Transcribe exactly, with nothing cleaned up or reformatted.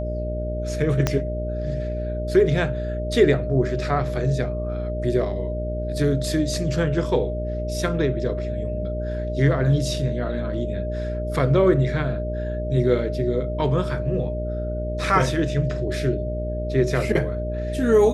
所以我觉得，所以你看这两部是他反响啊比较，就去星际穿越之后相对比较平庸的，一个是二零一七年，一个二零二一年，反倒你看那个这个奥本海默，他其实挺普世的这个价值观，就是。